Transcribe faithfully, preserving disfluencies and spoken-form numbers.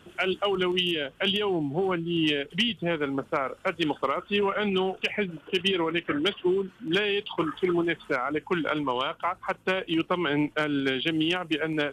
الأولوية اليوم هو اللي بيت هذا المسار الديمقراطي، وأنه كحزب كبير ولكن مسؤول لا يدخل في المنافسة على كل المواقع حتى يطمئن الجميع بأن